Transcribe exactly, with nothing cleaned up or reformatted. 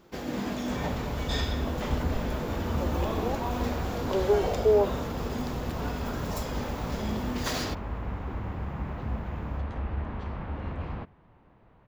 Глухо.